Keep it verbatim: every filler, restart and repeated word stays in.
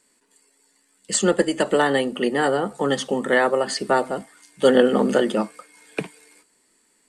És una petita plana inclinada on es conreava la civada, d'on el nom del lloc.